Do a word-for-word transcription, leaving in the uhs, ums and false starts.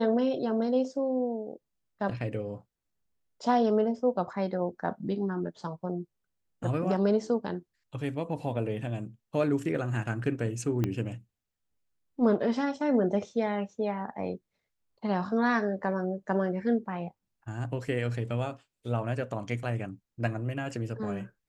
ยังไม่ยังไม่ได้สู้กับแต่ไคโดใช่ยังไม่ได้สู้กับไคโดกับบิ๊กมัมแบบสองคนแบบเอาไว้ว่ายังไม่ได้สู้กันโอเคเพราะพอๆกันเลยถ้างั้นเพราะว่าลูฟี่กำลังหาทางขึ้นไปสู้อยู่ใช่ไหมเหมือนเออใช่ใช่เหมือนจะเคลียร์เคลียร์ไอ้แถวข้างล่างกำลังกำลังจะขึ้นไปอ่ะอ่าโอเคโอเคแปลว่าเราน่าจะตอนใกล้ๆกันดังนั้นไม่น่าจะมีสปอยอ่า